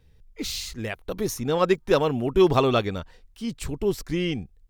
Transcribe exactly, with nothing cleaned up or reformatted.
ইস, ল্যাপটপে সিনেমা দেখতে আমার মোটেও ভালো লাগে না। কি ছোট স্ক্রিন!